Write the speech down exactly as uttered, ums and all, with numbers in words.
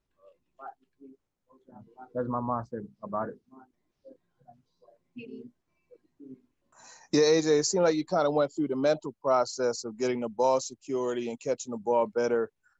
That's my mindset about it. Yeah, A J, it seemed like you kind of went through the mental process of getting the ball security and catching the ball better